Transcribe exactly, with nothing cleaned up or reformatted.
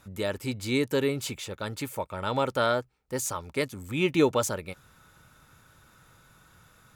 विद्यार्थी जे तरेन शिक्षकांचीं फकाणां मारतात तें सामकेंच वीट येवपासारकें.